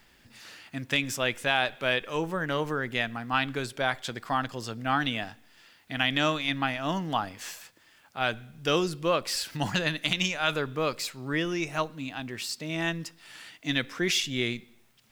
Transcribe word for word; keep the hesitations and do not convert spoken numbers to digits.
and things like that. But over and over again, my mind goes back to the Chronicles of Narnia. And I know in my own life, uh, those books, more than any other books, really helped me understand and appreciate